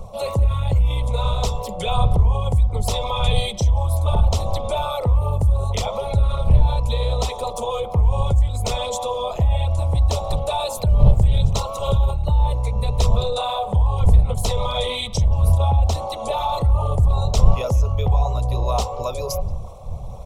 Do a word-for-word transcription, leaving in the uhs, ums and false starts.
Так наивно, тебя профит, но все мои чувства для тебя рофл. Я бы навряд ли лайкал твой профиль, зная, что это ведет к катастрофе. Ждал твой онлайн, когда ты была в офе, но все мои чувства для тебя рофл. Я забивал на дела, ловил